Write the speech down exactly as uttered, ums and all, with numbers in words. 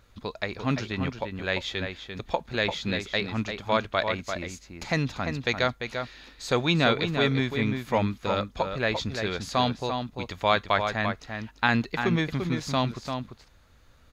put eight hundred in your population. The population is eight hundred divided by eighty is ten times bigger. So we know if we're moving from the population to a sample, we divide by ten, and if we're moving from the sample